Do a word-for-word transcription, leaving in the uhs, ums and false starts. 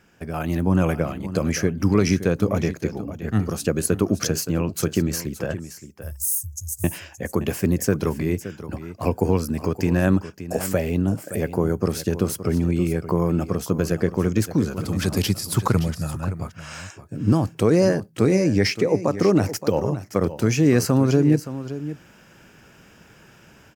Legální nebo nelegální. Tam už je důležité to adjektivum. Hmm. Prostě, abyste to upřesnil, co ti myslíte. Jako definice drogy, no, alkohol s nikotinem, kofein, jako jo, prostě to splňují jako naprosto bez jakékoliv diskuze. A to můžete říct cukr možná, ne? No, to je, to je ještě opatro nad to, protože je samozřejmě